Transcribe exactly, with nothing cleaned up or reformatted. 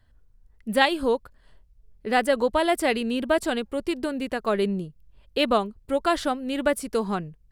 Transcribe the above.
যাইহোক, রাজাগোপালাচারী নির্বাচনে প্রতিদ্বন্দ্বিতা করেননি এবং প্রকাশম নির্বাচিত হন।